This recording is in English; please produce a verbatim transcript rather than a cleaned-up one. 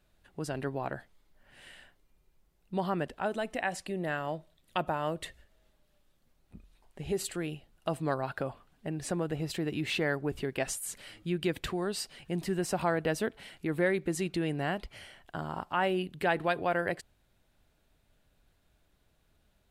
was underwater. Mohammed, I would like to ask you now about the history of Morocco and some of the history that you share with your guests. You give tours into the Sahara Desert. You're very busy doing that. Uh, I guide whitewater ex-